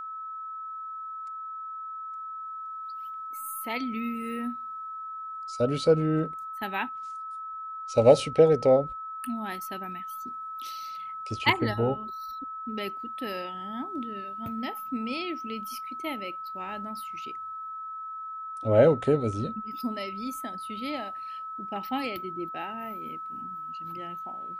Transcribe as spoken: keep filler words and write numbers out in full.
Salut, Salut, salut. ça va? Ça va, super, et toi? Ouais, ça va, merci. Qu'est-ce que tu fais de beau? Alors, bah écoute, euh, rien de, rien de neuf, mais je voulais discuter avec toi d'un sujet. Ouais, ok, vas-y. Et ton avis, c'est un sujet euh, où parfois il y a des débats et bon, j'aime bien, enfin,